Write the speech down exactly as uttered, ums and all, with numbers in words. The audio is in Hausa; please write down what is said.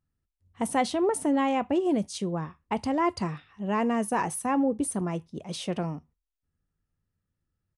Hasashen masana ya bayyana cewa a Talata rana za a samu bisa maki ashirin.